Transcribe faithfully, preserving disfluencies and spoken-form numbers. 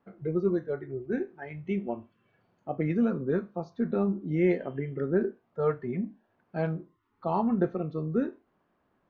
Divisible by thirteen வந்து ninety one. அப்போ இதில் இருந்து ஃபஸ்ட்டு டேர்ம் ஏ அப்படின்றது தேர்ட்டீன் அண்ட் காமன் டிஃபரன்ஸ் வந்து